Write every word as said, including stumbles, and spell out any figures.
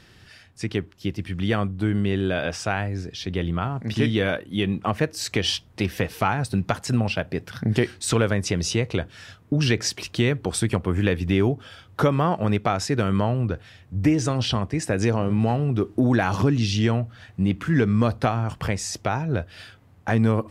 tu sais, qui, a, qui a été publié en deux mille seize chez Gallimard. Okay. Puis, euh, il y a une, en fait, ce que je t'ai fait faire, c'est une partie de mon chapitre okay. sur le vingtième siècle, où j'expliquais, pour ceux qui n'ont pas vu la vidéo, comment on est passé d'un monde désenchanté, c'est-à-dire un monde où la religion n'est plus le moteur principal, à une,